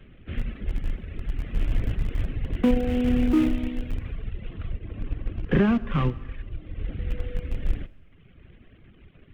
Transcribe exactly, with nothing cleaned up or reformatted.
Rathaus.